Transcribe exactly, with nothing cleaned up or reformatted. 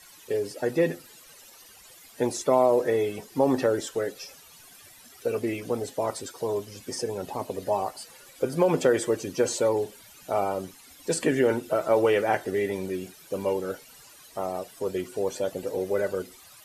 is I did install a momentary switch that'll be, when this box is closed, just be sitting on top of the box. But this momentary switch is just so, um, just gives you an, a, a way of activating the, the motor uh, for the four second or whatever